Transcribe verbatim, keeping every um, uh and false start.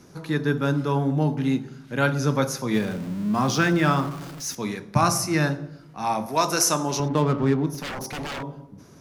kiedy będą mogli realizować swoje marzenia, swoje pasje, a władze samorządowe województwa łódzkiego